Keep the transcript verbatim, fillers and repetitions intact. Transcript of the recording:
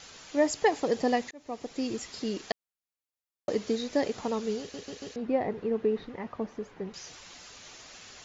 Respect for intellectual property is key in digital economy, media and innovation ecosystems.